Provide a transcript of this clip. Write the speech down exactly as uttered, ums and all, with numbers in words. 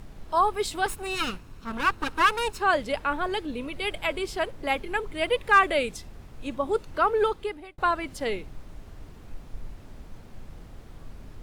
अविश्वसनीय! हमरा पता नहि छल जे अहाँ लग limited edition platinum credit card अछि। ई बहुत कम लोकके भेट पाबैत छै।